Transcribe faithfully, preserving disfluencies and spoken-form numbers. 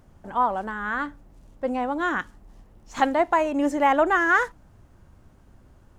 ฉันออกแล้วนะเป็นไงบ้างอะฉันได้ไปนิวซีแลนด์แล้วนะ